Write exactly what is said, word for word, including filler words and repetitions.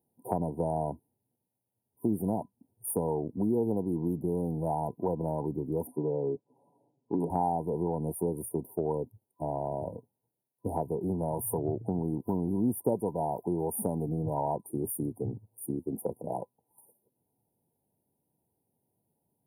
kind of uh, freezing up. So we are going to be redoing that webinar we did yesterday. We have everyone that's registered for it uh, to have their email. So we'll, when we when we reschedule that, we will send an email out to you so you can so you can check it out.